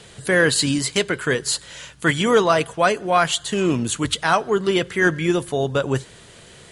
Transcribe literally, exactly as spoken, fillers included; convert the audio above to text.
Pharisees, hypocrites, for you are like whitewashed tombs, which outwardly appear beautiful, but with